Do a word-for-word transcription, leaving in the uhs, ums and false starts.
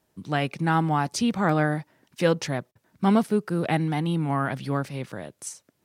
like Namwa Tea Parlor, Field Trip, Momofuku, and many more of your favorites.